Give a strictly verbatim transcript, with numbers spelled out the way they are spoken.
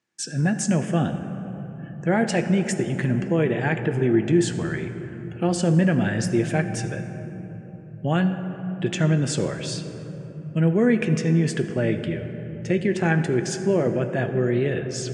And that's no fun. There are techniques that you can employ to actively reduce worry, but also minimize the effects of it. one. Determine the source. When a worry continues to plague you, take your time to explore what that worry is.